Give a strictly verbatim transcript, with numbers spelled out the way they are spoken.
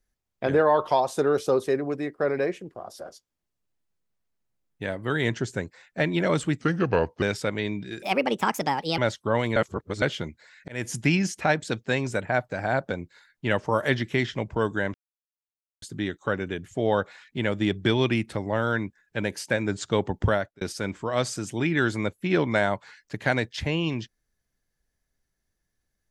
And yeah. there are costs that are associated with the accreditation process. Yeah, very interesting. And, you know, as we think about this, I mean, everybody talks about E M S growing up for possession. And it's these types of things that have to happen, you know, for our educational programs to be accredited, for, you know, the ability to learn an extended scope of practice. And for us as leaders in the field now to kind of change